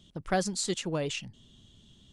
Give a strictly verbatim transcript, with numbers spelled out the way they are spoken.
the present situation.